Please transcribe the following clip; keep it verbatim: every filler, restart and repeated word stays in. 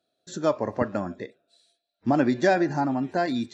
గా పొరపడ్డం అంటే మన విద్యా విధానం అంతా ఈ